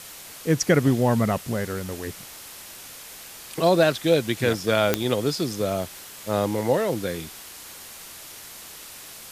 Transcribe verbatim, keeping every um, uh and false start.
it's going to be warming up later in the week. Oh, that's good because, yeah. uh, you know, this is uh, uh, Memorial Day.